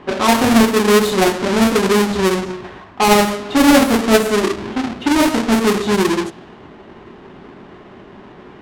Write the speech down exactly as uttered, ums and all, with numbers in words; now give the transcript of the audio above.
but also information of the regions of tumor suppressor genes